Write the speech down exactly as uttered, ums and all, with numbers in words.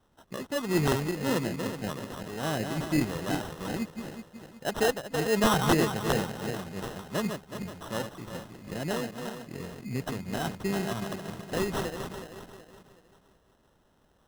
That's it. They're not here.